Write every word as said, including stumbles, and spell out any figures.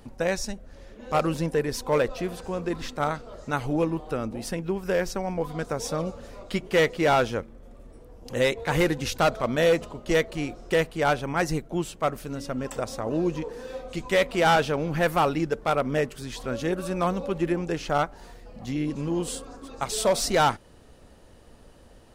acontecem para os interesses coletivos quando ele está na rua lutando. E, sem dúvida, essa é uma movimentação que quer que haja é, carreira de Estado para médico, que é que, quer que haja mais recursos para o financiamento da saúde, que quer que haja um revalida para médicos estrangeiros, e nós não poderíamos deixar de nos associar